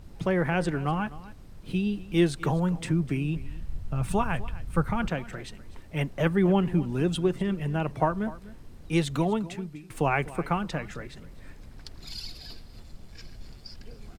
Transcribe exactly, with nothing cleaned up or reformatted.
player has it or not, he is going to be uh, flagged for contact tracing. And everyone who lives with him in that apartment is going to be flagged for contact tracing.